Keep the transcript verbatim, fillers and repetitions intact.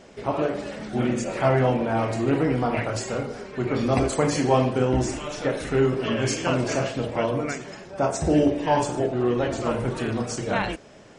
The public, we need to carry on now delivering the manifesto. We've got another twenty-one bills to get through in this coming session of Parliament. That's all part of what we were elected on fifteen months ago.